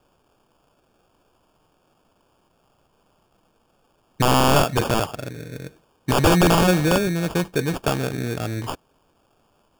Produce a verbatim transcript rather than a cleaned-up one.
لا بصراحة، اللي بيعمل معايا ازاي ان انا تست نست عن عن